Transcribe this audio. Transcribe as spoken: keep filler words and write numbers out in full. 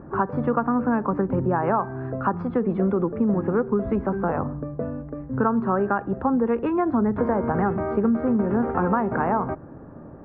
가치주가 상승할 것을 대비하여 가치주 비중도 높인 모습을 볼 수 있었어요. 그럼 저희가 이 펀드를 일 년 전에 투자했다면 지금 수익률은 얼마일까요?